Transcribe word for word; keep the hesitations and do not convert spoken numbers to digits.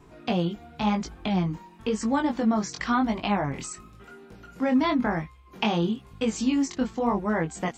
A and N is one of the most common errors. Remember, A is used before words that